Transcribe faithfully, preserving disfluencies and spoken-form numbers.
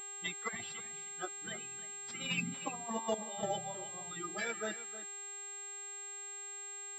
You crash the blazing fall. You ever